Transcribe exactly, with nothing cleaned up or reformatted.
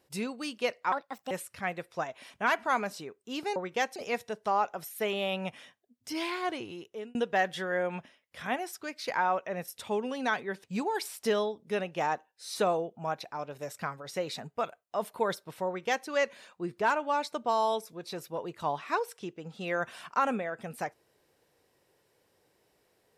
Do we get out of this kind of play? Now, I promise you, even when we get to if the thought of saying daddy in the bedroom kind of squicks you out and it's totally not your, th- you are still going to get so much out of this conversation. But of course, before we get to it, we've got to wash the balls, which is what we call housekeeping here on American Sex.